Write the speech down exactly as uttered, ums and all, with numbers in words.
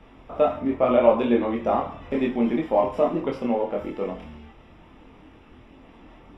Vi parlerò delle novità e dei punti di forza di questo nuovo capitolo.